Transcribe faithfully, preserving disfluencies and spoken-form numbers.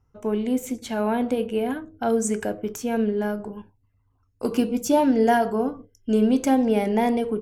polisi cha Wandegea au zikapitia Mlago. Ukipitia Mlago ni mita mia nane